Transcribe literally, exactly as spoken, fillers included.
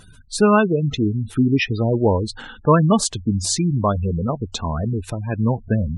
So I went in, foolish as I was, though I must have been seen by him another time if I had not then,